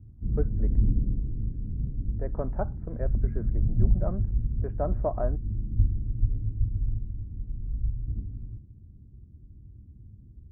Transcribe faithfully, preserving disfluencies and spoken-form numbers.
Rückblick. Der Kontakt zum erzbischöflichen Jugendamt bestand vor allem